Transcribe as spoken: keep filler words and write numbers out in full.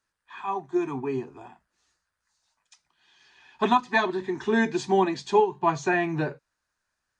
How good are we at that? I'd love to be able to conclude this morning's talk by saying that